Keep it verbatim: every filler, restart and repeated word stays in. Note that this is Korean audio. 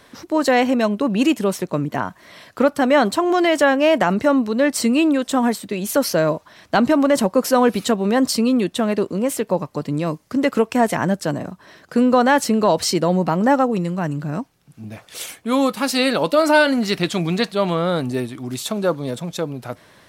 후보자의 해명도 미리 들었을 겁니다. 그렇다면 청문회장에 남편분을 증인 요청할 수도 있었어요. 남편분의 적극성을 비춰보면 증인 요청에도 응했을 것 같거든요. 근데 그렇게 하지 않았잖아요. 근거나 증거 없이 너무 막 나가고 있는 거 아닌가요? 네. 요 사실 어떤 사안인지 대충 문제점은 이제 우리 시청자분이나 청취자분이 다